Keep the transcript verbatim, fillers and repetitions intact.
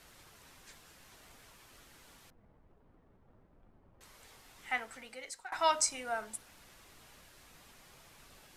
handle pretty good. It's quite hard to um,